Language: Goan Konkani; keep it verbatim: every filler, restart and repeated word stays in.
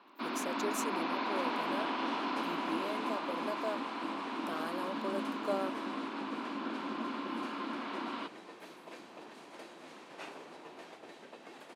नॅटफ्लिक्साचेर सिनेमा पळयतना व्ही पी एन वापरनाका, नाल्यार हांव परत तुका